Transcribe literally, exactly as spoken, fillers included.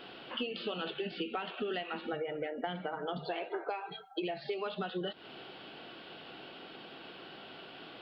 Quins són els principals problemes mediambientals de la nostra època i les seues mesures